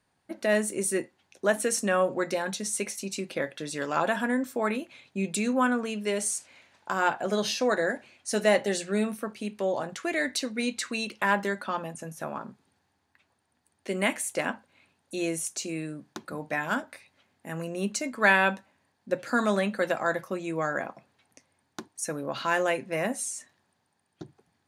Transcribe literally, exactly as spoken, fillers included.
What it does is it lets us know we're down to sixty-two characters. You're allowed one hundred forty. You do want to leave this uh, a little shorter so that there's room for people on Twitter to retweet, add their comments, and so on. The next step is to go back, and we need to grab the permalink or the article U R L. So we will highlight this,